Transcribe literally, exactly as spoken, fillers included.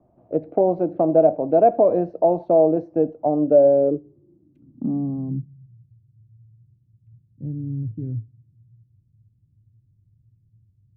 it pulls it from the repo. The repo is also listed on the um, in here.